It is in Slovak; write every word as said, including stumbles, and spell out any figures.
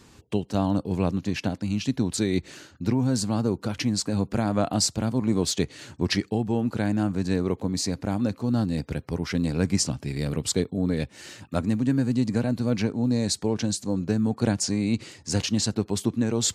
Totálne ovládnutie štátnych inštitúcií, druhé s vládou kačínskeho práva a spravodlivosti. Voči obom krajinám vedie Eurokomisia právne konanie pre porušenie legislatívy Európskej únie. Ak nebudeme vedieť garantovať, že únia je spoločenstvom demokracií, začne sa to postupne rozpadať.